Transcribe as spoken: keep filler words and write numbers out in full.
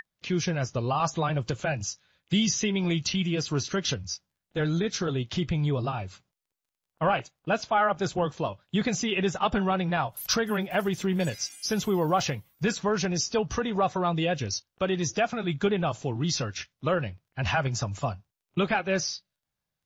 execution as the last line of defense. These seemingly tedious restrictions, they're literally keeping you alive. Alright, let's fire up this workflow. You can see it is up and running now, triggering every three minutes. Since we were rushing, this version is still pretty rough around the edges, but it is definitely good enough for research, learning, and having some fun. Look at this.